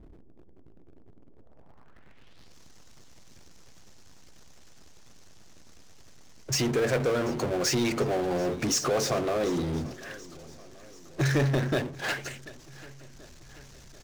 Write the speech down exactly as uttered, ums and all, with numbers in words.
Sí, te deja todo en- como, sí, como viscoso, ¿no? Y